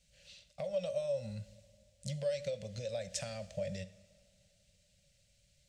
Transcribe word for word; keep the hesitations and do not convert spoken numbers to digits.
I want to, um, you break up a good, like, time point that